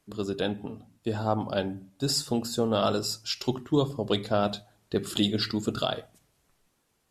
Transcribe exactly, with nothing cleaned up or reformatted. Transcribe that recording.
Präsidenten, wir haben ein dysfunktionales Strukturfabrikat der Pflegestufe drei.